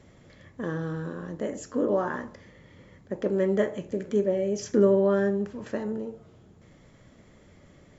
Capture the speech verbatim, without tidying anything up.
ah that's good [what] recommended activity very slow one for family